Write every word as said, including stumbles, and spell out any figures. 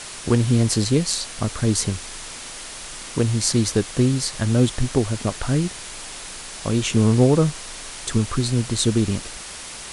When he answers yes, I praise him. When he sees that these and those people have not paid, I issue an order to imprison the disobedient.